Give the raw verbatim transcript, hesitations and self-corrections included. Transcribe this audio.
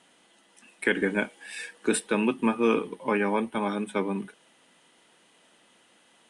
Кэргэнэ, кыстаммыт маһы ойоҕун таҥаһын сабын